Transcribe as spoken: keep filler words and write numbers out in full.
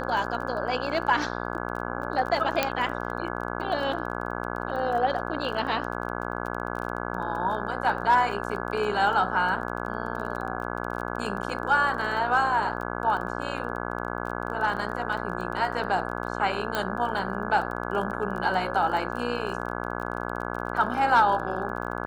กว่ากำหนดอะไรอย่างนี้หรือเปล่าแล้วแต่ประเทศนะเออเออแล้วคุณหญิงอะคะอ๋อเมื่อจับได้อีกสิบปีแล้วเหรอคะหญิงคิดว่านะว่าก่อนที่เวลานั้นจะมาถึงหญิงน่าจะแบบใช้เงินพวกนั้นแบบลงทุนอะไรต่ออะไรที่ทำให้เรา